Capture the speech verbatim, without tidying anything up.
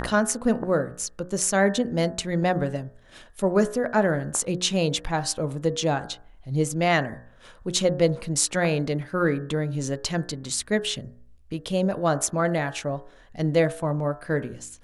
consequent words, but the sergeant meant to remember them, for with their utterance a change passed over the judge, and his manner, which had been constrained and hurried during his attempted description, became at once more natural and therefore more courteous.